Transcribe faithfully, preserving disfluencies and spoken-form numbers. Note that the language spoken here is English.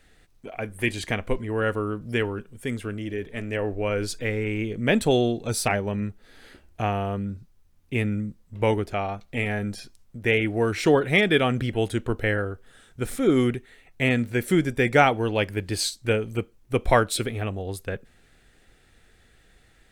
I, they just kind of put me wherever there were things were needed. And there was a mental asylum um, in Bogota, and they were short-handed on people to prepare the food, and the food that they got were like the dis- the the the parts of animals that